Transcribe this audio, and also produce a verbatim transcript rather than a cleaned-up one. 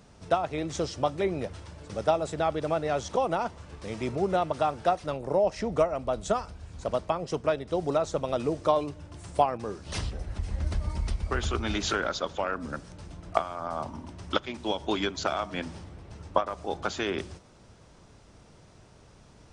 dahil sa smuggling. Samantala, sinabi naman ni Azcona na hindi muna mag-aangkat ng raw sugar ang bansa. Sapat pang supply nito mula sa mga local farmers. Personally, sir, as a farmer, um, laking tuwa po yun sa amin para po kasi